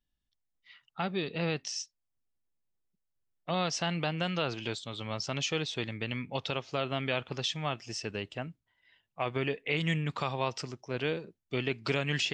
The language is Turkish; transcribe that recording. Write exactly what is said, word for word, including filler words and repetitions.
Abi evet. Aa, sen benden de az biliyorsun o zaman. Sana şöyle söyleyeyim. Benim o taraflardan bir arkadaşım vardı lisedeyken. Abi böyle en ünlü kahvaltılıkları böyle granül